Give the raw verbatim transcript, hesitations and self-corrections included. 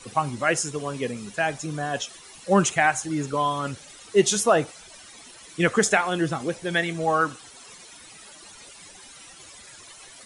Roppongi Vice is the one getting the tag team match. Orange Cassidy is gone. It's just like, you know, Chris Statlander's not with them anymore.